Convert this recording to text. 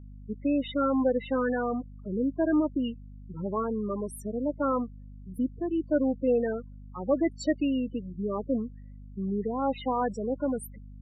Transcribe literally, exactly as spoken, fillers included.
एतेषां वर्षाणाम् अनन्तरमपि भवान् मम सरलतां विपरीतरूपेण अवगच्छति इति ज्ञातुं निराशाजनकमस्ति।